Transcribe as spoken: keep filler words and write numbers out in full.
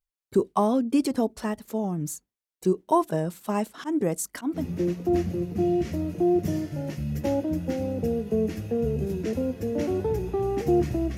to all digital platforms, to over five hundred companies.